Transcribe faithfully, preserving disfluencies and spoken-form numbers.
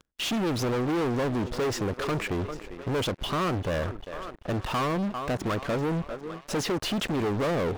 She lives in a real lovely place in the country, and there's a pond there. And Tom, that's my cousin, says he'll teach me to row.